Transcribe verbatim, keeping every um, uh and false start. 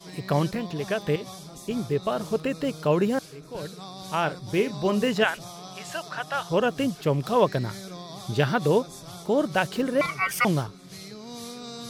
ᱮᱠᱟᱣᱩᱱᱴᱮᱱᱴ ᱞᱮᱠᱟᱛᱮ, ᱤᱧ ᱵᱮᱯᱟᱨ ᱦᱚᱛᱮᱛᱮ ᱠᱟᱹᱣᱰᱤᱭᱟᱱ ᱨᱮᱠᱚᱨᱰ ᱟᱨ ᱵᱮᱼᱵᱚᱱᱫᱮᱡᱟᱱ ᱦᱤᱥᱟᱹᱵ ᱠᱷᱟᱛᱟ ᱦᱚᱨᱟᱛᱮᱧ ᱪᱚᱢᱠᱟᱣ ᱟᱠᱟᱱᱟ ᱡᱟᱦᱟᱸ ᱫᱚ ᱠᱚᱨ ᱫᱟᱹᱠᱷᱤᱞ ᱨᱮ ᱚᱨᱥᱚᱝᱼᱟ ᱾